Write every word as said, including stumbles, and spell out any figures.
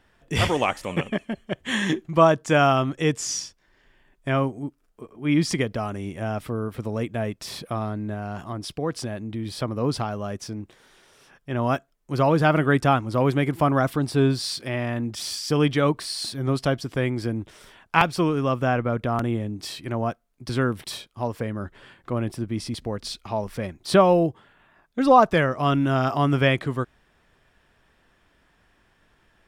I've relaxed on that. But um, it's, you know, we used to get Donnie uh, for, for the late night on uh, on Sportsnet and do some of those highlights. And you know what? Was always having a great time. Was always making fun references and silly jokes and those types of things. And absolutely love that about Donnie. And you know what? Deserved Hall of Famer going into the B C Sports Hall of Fame. So there's a lot there on uh, on the Vancouver.